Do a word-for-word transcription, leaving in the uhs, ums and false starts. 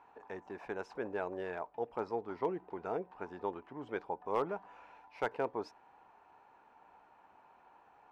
a été fait la semaine dernière en présence de Jean-Luc Poudingue, président de Toulouse Métropole. Chacun possède